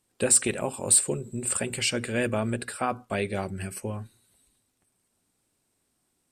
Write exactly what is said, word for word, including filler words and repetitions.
Das geht auch aus Funden fränkischer Gräber mit Grabbeigaben hervor.